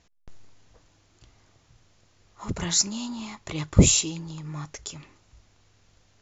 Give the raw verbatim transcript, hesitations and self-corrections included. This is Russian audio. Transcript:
упражнения при опущении матки